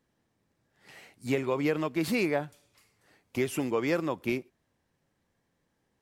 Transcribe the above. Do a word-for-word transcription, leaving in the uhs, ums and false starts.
Y el gobierno que llega, que es un gobierno que